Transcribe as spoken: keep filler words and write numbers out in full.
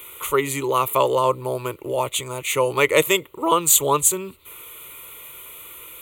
crazy laugh out loud moment watching that show. Like, I think Ron Swanson,